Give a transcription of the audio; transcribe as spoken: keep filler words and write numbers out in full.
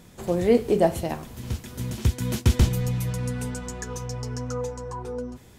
projets et d'affaires.